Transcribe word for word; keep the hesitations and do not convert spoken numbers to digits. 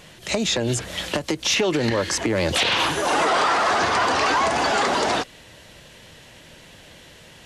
Patients that the children were experiencing.